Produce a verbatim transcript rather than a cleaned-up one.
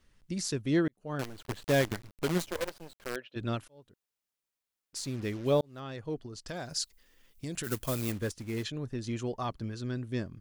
These severe requirements were staggering, but Mister Edison's courage did not falter. It seemed a well-nigh hopeless task. He entered upon the investigation with his usual optimism and vim.